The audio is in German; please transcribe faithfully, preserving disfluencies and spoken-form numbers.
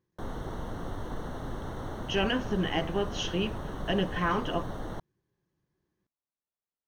Jonathan Edwards schrieb "An Account of